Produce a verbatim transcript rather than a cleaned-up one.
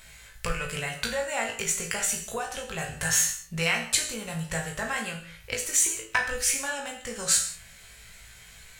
por lo que la altura real es de casi cuatro plantas. De ancho tiene la mitad de tamaño, es decir, aproximadamente dos.